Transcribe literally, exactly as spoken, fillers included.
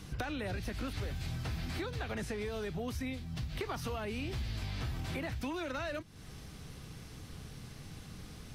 Darle a Richard Cruz, pues. ¿Qué onda con ese video de Pussy? ¿Qué pasó ahí? ¿Eras tú de verdad?